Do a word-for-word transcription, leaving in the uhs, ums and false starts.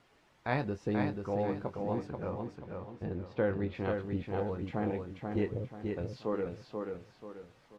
I had the same, had the goal same a couple goal months ago, months ago and started reaching out to people and trying to trying get, to get a sort of sort of sort of